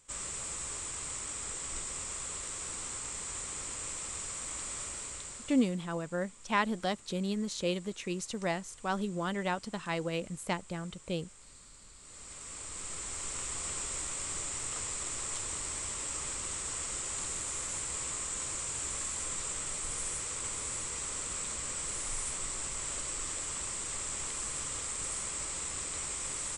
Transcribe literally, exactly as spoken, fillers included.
Afternoon, however, Tad had left Jenny in the shade of the trees to rest while he wandered out to the highway and sat down to think.